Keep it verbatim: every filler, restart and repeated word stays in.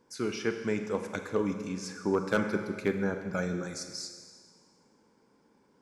to a shipmate of Acoetes who attempted to kidnap Dionysus.